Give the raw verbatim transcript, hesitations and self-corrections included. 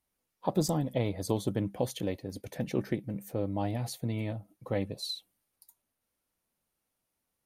Huperzine A has also been postulated as a potential treatment for myasthenia gravis.